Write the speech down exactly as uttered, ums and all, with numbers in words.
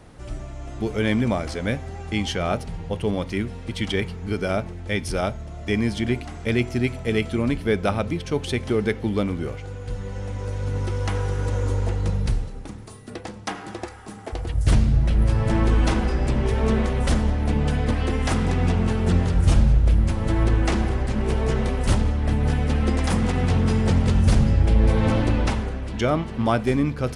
Bu önemli malzeme, inşaat, otomotiv, içecek, gıda, ecza, denizcilik, elektrik, elektronik ve daha birçok sektörde kullanılıyor. Cam, maddenin katı